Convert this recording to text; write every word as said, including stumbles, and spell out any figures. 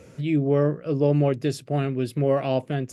you were a little more disappointed was more offense